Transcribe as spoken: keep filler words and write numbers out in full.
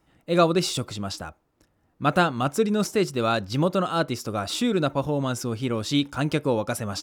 笑顔で試食しました。また祭りのステージでは地元のアーティストがシュールなパフォーマンスを披露し観客を沸かせました。